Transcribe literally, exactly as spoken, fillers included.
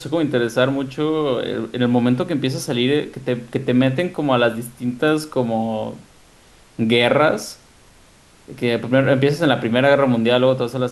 como interesar mucho el- en el momento que empieza a salir, eh, que te, que te meten como a las distintas como guerras, que primero empiezas en la Primera Guerra Mundial, luego te vas a la